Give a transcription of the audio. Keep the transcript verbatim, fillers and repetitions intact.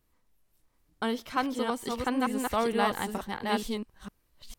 Und ich kann okay, sowas, ich kann diese Storyline einfach nicht hin.